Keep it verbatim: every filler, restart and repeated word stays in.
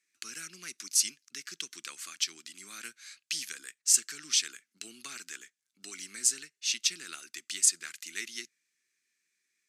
Părea numai puțin decât o puteau face odinioară pivele, săcălușele, bombardele, bolimezele și celelalte piese de artilerie